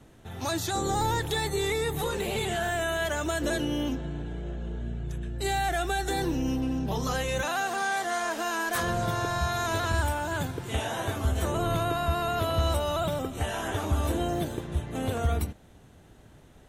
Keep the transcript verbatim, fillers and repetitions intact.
ما شاء الله تجيبني يا رمضان يا رمضان والله راها راها راها يا رمضان يا رمضان يا رب.